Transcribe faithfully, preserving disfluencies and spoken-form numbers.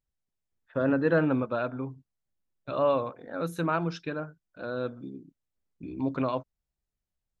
فنادرا لما بقابله. اه يعني بس معاه مشكلة، آه، ممكن اقف